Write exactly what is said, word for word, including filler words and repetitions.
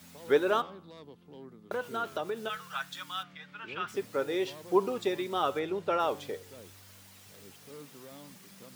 વેલરામ ભારતના તમિલનાડુ રાજ્યમાં કેન્દ્ર શાસિત પ્રદેશ પુડુચેરીમાં આવેલું તળાવ છે.